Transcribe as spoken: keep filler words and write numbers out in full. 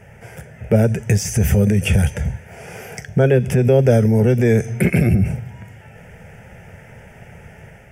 بعد استفاده کرد. من ابتدا در مورد